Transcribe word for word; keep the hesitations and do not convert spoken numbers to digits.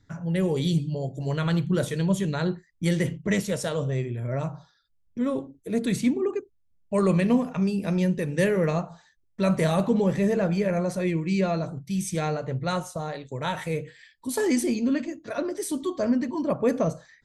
un egoísmo, como una manipulación emocional y el desprecio hacia los débiles, ¿verdad? Pero el estoicismo, lo que, por lo menos a mí, a mi entender, ¿verdad?, planteaba como ejes de la vida eran la sabiduría, la justicia, la templanza, el coraje, cosas de ese índole que realmente son totalmente contrapuestas.